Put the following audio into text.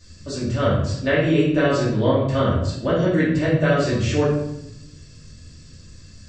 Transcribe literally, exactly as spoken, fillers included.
tons, ninety-eight thousand long tons, one hundred ten thousand short